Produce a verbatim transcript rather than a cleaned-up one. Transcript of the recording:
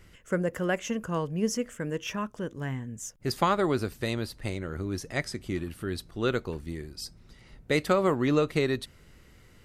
from the collection called Music from the Chocolate Lands. His father was a famous painter who was executed for his political views. Beethoven relocated